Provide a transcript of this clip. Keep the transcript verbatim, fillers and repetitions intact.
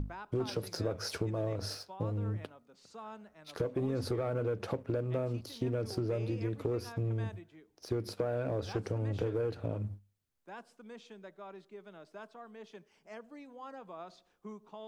Wirtschaftswachstum aus. Und ich glaube, Indien ist sogar einer der Top-Länder mit China zusammen, die die größten C O zwei Ausschüttungen der Welt haben. That's the mission that God has given us. That's our mission. Every one of us who calls